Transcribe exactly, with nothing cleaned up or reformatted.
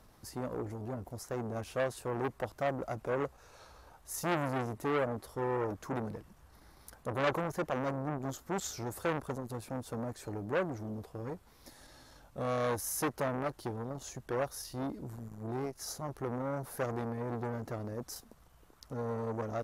aussi aujourd'hui un conseil d'achat sur les portables Apple si vous hésitez entre euh, tous les modèles. Donc on va commencer par le MacBook douze pouces. Je ferai une présentation de ce Mac sur le blog, je vous montrerai. Euh, c'est un Mac qui est vraiment super si vous voulez simplement faire des mails de l'internet. Euh, voilà,